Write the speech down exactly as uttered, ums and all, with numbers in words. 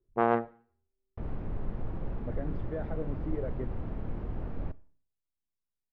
ما كانش فيها حاجة مثيرة كده.